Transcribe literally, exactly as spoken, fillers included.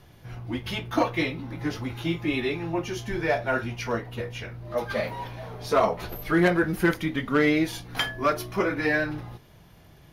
We keep cooking because we keep eating, and we'll just do that in our Detroit kitchen. Okay, so three hundred fifty degrees. Let's put it in.